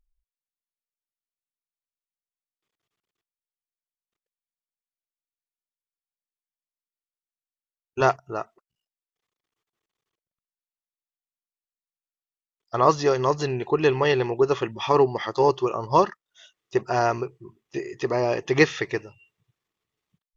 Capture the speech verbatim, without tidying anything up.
لا لا، انا قصدي انا قصدي ان كل الميه اللي موجوده في البحار والمحيطات والانهار تبقى م- ت- تبقى تجف كده.